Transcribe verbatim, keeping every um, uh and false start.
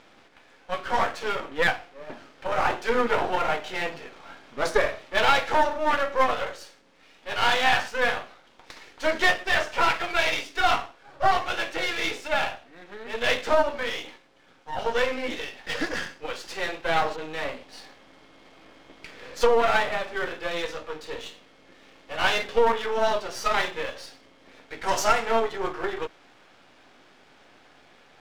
A cartoon. Yeah. yeah. But I do know what I can do. What's that? And I called Warner Brothers, and I asked them to get this cockamamie stuff off of the T V set. Mm-hmm. And they told me all they needed was ten thousand names. So what I have here today is a petition. And I implore you all to sign this, because I know you agree with